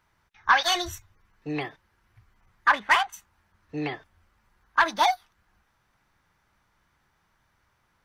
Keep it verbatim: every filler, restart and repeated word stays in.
Are we enemies? No. Are we friends? No. Are we gay?